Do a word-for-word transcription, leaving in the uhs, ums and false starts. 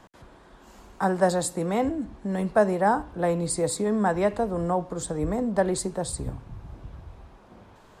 El desistiment no impedirà la iniciació immediata d'un nou procediment de licitació.